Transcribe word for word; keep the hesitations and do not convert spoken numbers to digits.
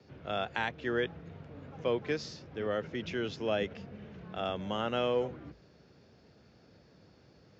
uh, accurate focus. There are features like uh, mono